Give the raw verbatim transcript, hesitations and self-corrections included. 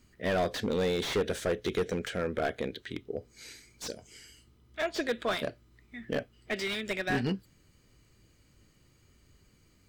And ultimately, she had to fight to get them turned back into people. So that's a good point. Yeah. Yeah. yeah. I didn't even think of that. Mm-hmm.